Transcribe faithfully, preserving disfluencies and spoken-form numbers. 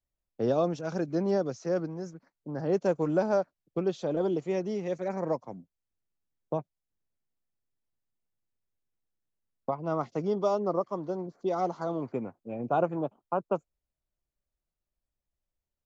هي اه مش اخر الدنيا، بس هي بالنسبه نهايتها كلها، كل الشقلاب اللي فيها دي هي في الاخر رقم. صح. فاحنا محتاجين بقى ان الرقم ده نجيب فيه اعلى حاجه ممكنه، يعني انت عارف ان حتى في